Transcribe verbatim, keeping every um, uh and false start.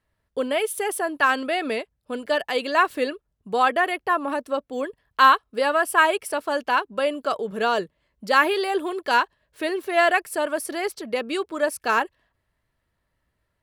उन्नैस सए सन्तानबे मे हुनकर अगिला फिल्म बॉर्डर एकटा महत्वपूर्ण आ व्यावसायिक सफलता बनि कऽ उभरल, जाहि लेल हुनका फिल्मफेयरक सर्वश्रेष्ठ डेब्यू पुरस्कार।